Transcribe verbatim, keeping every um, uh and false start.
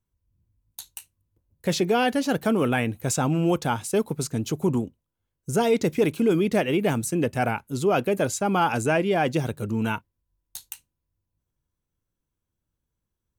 Ka shiga tashar Kano Line ka samu mota sai ku fuskanci kudu. Za a yi tafiyar kilomita ɗari da hamsin da tara zuwa gadar sama a Zaria, jihar Kaduna.